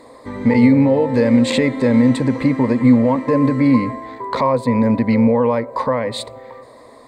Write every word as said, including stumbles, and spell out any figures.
May you mold them and shape them into the people that you want them to be, causing them to be more like Christ